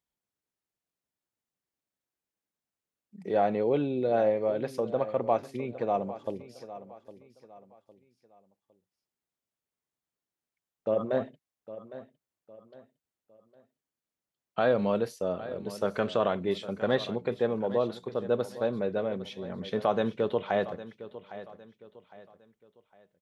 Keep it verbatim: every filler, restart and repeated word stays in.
يعني قُل هيبقى لسه قدّامك أربع سنين كده على ما تخلّص. طب ما أيوه، ما هو لسه لسه كام شهر على الجيش، فأنت ماشي ممكن تعمل موضوع السكوتر ده، بس فاهم ما ده مش مش هينفع تعمل كده طول حياتك.